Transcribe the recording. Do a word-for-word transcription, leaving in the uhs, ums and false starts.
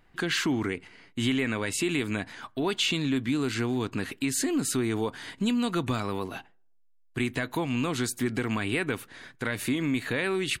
Шуры. Елена Васильевна очень любила животных и сына своего немного баловала. При таком множестве дармоедов Трофим Михайлович